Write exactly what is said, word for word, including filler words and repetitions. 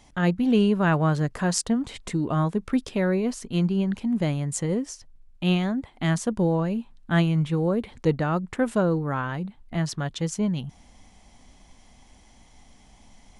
I believe I was accustomed to all the precarious Indian conveyances, and, as a boy, I enjoyed the dog travaux ride as much as any.